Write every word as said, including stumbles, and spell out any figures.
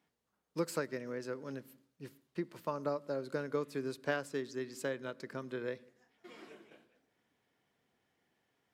looks like anyways, that when if, if people found out that I was going to go through this passage, they decided not to come today.